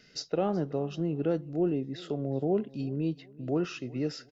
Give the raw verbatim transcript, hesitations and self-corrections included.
Страны должны играть более весомую роль и иметь больший вес